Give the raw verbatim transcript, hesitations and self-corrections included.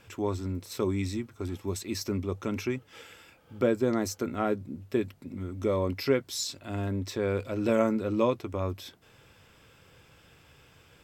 which wasn't so easy because it was Eastern Bloc country. But then I, st- I did go on trips, and uh, I learned a lot about